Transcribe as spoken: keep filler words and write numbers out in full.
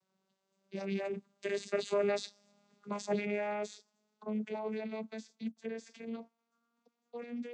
Y habían tres personas más alineadas con Claudia López y tres que no. Por ende,